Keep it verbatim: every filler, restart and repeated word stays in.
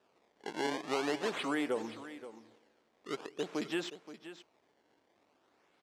When they just read them, if, if we just... If we just